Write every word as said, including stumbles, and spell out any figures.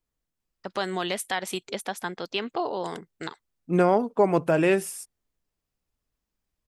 ¿Te pueden molestar si estás tanto tiempo o no? No, como tal es